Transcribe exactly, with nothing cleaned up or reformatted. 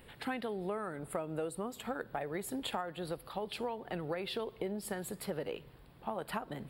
trying to learn from those most hurt by recent charges of cultural and racial insensitivity. Paula Tutman